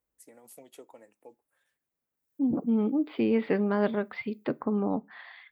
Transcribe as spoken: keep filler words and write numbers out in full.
sino mucho con el pop. Ujú, sí, ese es más rockcito como